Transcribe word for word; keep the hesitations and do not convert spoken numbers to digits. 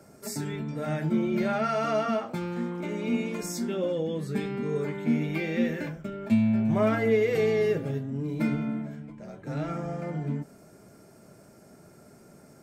Свидания и слезы горькие моей родни.